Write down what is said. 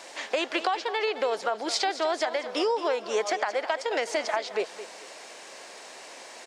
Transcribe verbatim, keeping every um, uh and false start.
এই precautionary dose বা booster dose যাদের ডিউ হয়ে গিয়েছে তাদের কাছে মেসেজ আসবে।